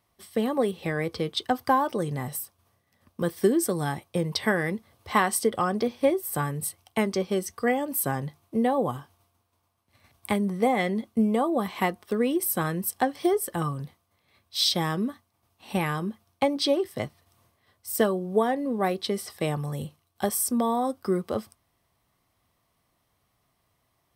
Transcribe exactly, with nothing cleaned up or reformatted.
family heritage of godliness. Methuselah, in turn, passed it on to his sons and to his grandson, Noah. And then Noah had three sons of his own, Shem, Ham, and Japheth. So one righteous family, a small group of